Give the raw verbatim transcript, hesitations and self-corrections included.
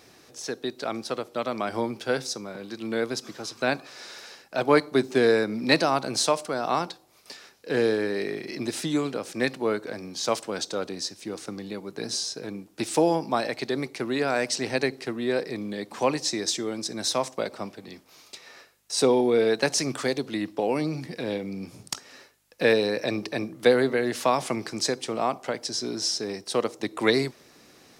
It's a bit, I'm sort of not on my home turf, so I'm a little nervous because of that. I work with um, net art and software art uh, in the field of network and software studies, if you're familiar with this. And before my academic career, I actually had a career in uh, quality assurance in a software company. So uh, that's incredibly boring um, uh, and, and very, very far from conceptual art practices. Uh, it's sort of the gray.